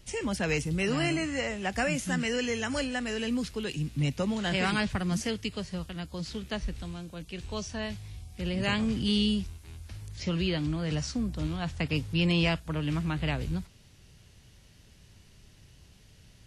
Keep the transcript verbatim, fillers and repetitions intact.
Hacemos a veces, me duele claro. la cabeza, uh-huh. me duele la muela, me duele el músculo y me tomo una... Se van al farmacéutico, se bajan la consulta, se toman cualquier cosa que les dan no. y se olvidan, ¿no?, del asunto, ¿no?, hasta que vienen ya problemas más graves, ¿no?